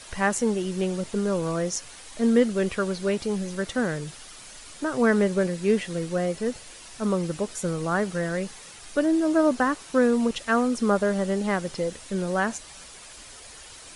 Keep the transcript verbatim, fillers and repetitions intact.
passing the evening with the Milroys, and Midwinter was waiting his return. Not where Midwinter usually waited, among the books in the library, but in the little back room which Allan's mother had inhabited in the last